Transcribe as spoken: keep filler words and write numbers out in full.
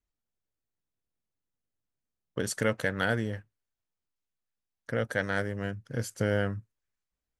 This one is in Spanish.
Pues creo que a nadie, creo que a nadie, man. Este,